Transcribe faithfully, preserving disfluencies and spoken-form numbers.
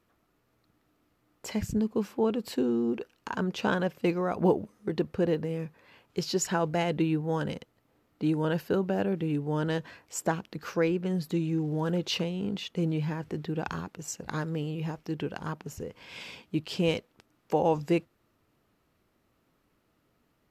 Technical fortitude. I'm trying to figure out what word to put in there. It's just how bad do you want it? Do you want to feel better? Do you want to stop the cravings? Do you want to change? Then you have to do the opposite. I mean, you have to do the opposite. You can't fall victim